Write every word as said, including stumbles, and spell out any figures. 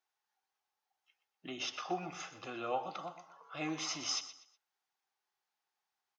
Les Schtroumpfs de l'Ordre réussissent.